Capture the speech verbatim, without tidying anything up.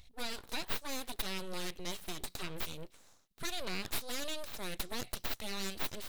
Well, that's where the download method comes in. Pretty much learning through direct experience and